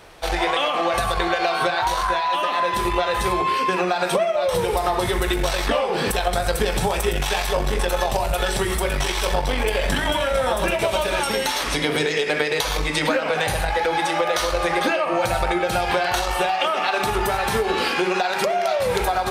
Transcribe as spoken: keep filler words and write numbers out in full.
Little line of twenty miles to the one, where you really wanna go. Got them as a pinpoint, the exact location of the heart on the street where the beats of my feet in. I'm gonna come up to the beat. So you get it in a minute, I'm gonna get you right up in it, and I can go get you when they go to take it.